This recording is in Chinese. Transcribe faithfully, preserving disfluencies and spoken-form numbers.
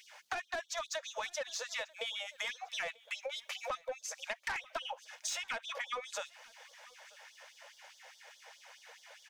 单单就这个违建的事件，你两百零一平方公尺，你能盖到七百多平方米。